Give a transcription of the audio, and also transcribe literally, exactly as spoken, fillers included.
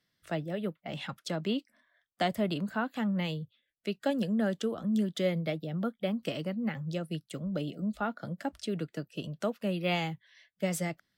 và Giáo dục Đại học cho biết, tại thời điểm khó khăn này, việc có những nơi trú ẩn như trên đã giảm bớt đáng kể gánh nặng do việc chuẩn bị ứng phó khẩn cấp chưa được thực hiện tốt gây ra. Gaza